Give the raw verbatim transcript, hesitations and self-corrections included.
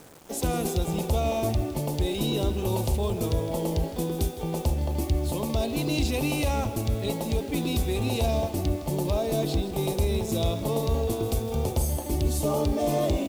Zanzibar, pays anglophone. Somalie, Nigeria, Éthiopie, Libéria, Voyage Ingereza.